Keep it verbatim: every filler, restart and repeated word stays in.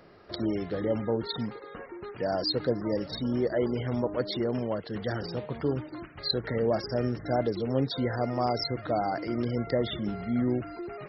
ke garin Bauchi da suka ziyarci ainihin makwaciyarmu wato jihar Sokoto suka yi wasan sada zumunci har ma suka ainihin tashi biyu